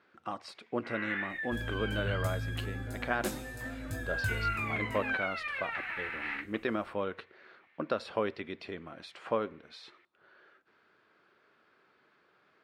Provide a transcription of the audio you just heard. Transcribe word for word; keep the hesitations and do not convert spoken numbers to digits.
Arzt, Unternehmer und Gründer der Rising King Academy. Das hier ist mein Podcast Verabredung mit dem Erfolg und das heutige Thema ist folgendes.